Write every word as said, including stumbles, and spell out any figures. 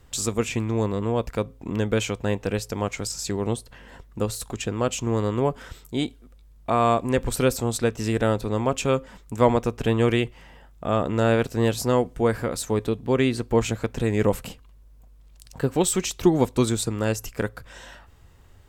че завърши нула на нула, така не беше от най-интересните мачове със сигурност. Доста скучен матч, нула на нула. И а, непосредствено след изигрането на матча, двамата треньори а, на Евертън и Арсенал поеха своите отбори и започнаха тренировки. Какво се случи друго в този осемнадесети кръг?